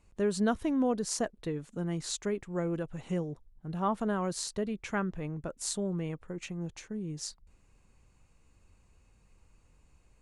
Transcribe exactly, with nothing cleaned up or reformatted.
There is nothing more deceptive than a straight road up a hill, and half an hour's steady tramping but saw me approaching the trees.